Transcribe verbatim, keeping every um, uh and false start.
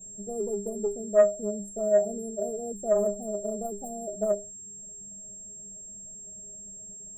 very big game between both teams, so I mean, it, it's all talent and our talent, but